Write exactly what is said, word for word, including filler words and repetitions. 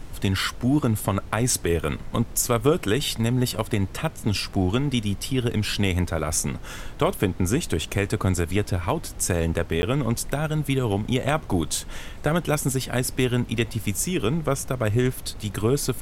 auf den Spuren von Eisbären. Und zwar wörtlich, nämlich auf den Tatzenspuren, die die Tiere im Schnee hinterlassen. Dort finden sich durch Kälte konservierte Hautzellen der Bären und darin wiederum ihr Erbgut. Damit lassen sich Eisbären identifizieren, was dabei hilft, die Größe